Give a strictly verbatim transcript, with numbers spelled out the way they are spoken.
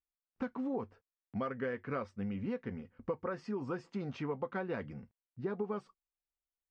Так вот, моргая красными веками, попросил застенчиво Бакалягин, я бы вас